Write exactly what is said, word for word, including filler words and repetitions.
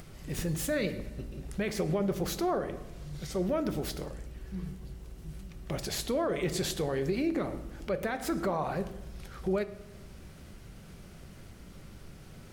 It's insane. It makes a wonderful story. It's a wonderful story. But it's a story. It's a story of the ego. But that's a God who, at